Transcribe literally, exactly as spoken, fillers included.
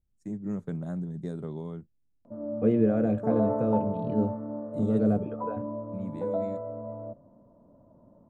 Sí, Bruno Fernández metía otro gol. Oye, pero ahora el Haaland está dormido. No Y ya toca la ni, pelota. ni veo que